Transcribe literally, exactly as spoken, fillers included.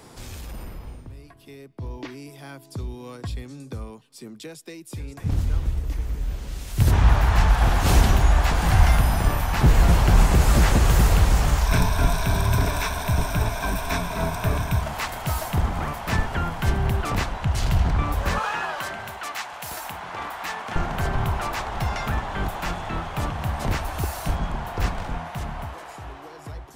Make it, but we have to watch him though. See, I'm just eighteen.